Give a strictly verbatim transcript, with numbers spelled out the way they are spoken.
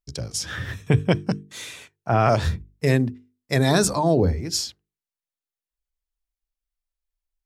It does. uh, and and as always,